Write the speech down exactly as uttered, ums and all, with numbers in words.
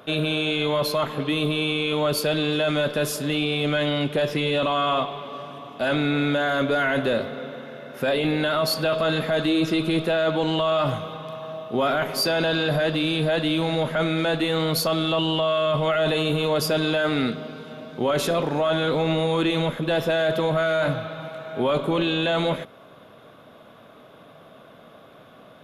وصحبه وسلم تسليما كثيرا. أما بعد، فإن أصدق الحديث كتاب الله، وأحسن الهدي هدي محمد صلى الله عليه وسلم، وشر الأمور محدثاتها، وكل محدث